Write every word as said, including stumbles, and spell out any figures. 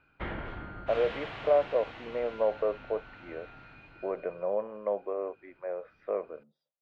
Under this class of female noble courtiers were the known noble female servants.